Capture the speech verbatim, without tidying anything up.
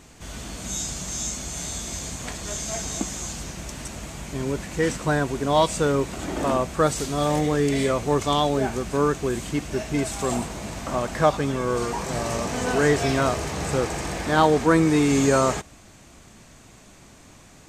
And with the case clamp, we can also uh, press it not only uh, horizontally but vertically to keep the piece from uh, cupping or uh, raising up. So now we'll bring the uh,